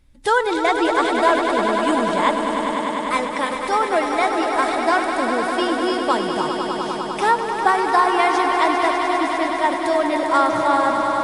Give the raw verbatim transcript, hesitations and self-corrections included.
الكرتون الذي أحضرته يوجد. الكرتون الذي أحضرته فيه بيضة. كم بيضة يجب أن تكون في الكرتون الآخر؟